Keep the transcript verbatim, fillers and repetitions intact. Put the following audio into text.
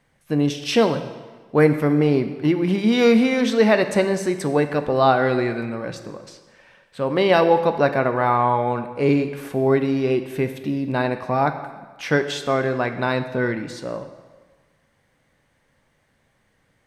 Then he's chilling, waiting for me. He, he, he usually had a tendency to wake up a lot earlier than the rest of us. So me, I woke up like at around eight forty, eight fifty, nine o'clock. Church started like nine thirty, so